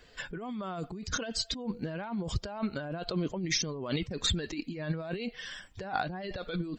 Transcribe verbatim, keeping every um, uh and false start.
რომ გვითხრათ თუ რა მოხდა, რატომ იყო მნიშვნელოვანი თექვსმეტი იანვარი და რა ეტაპები